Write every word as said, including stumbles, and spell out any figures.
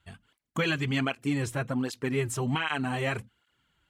Quella di Mia Martina è stata un'esperienza umana e artistica